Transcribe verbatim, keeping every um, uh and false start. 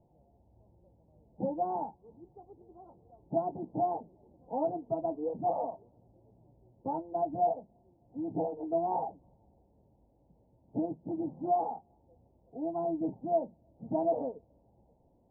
제가 자칫해 오른바닥 위에서 밤낮에 기세 있는 동안 제이티비씨와 오마이뉴스 기자를